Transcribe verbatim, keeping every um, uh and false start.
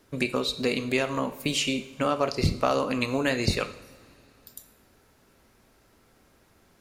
Olímpicos de Invierno Fiyi no ha participado en ninguna edición.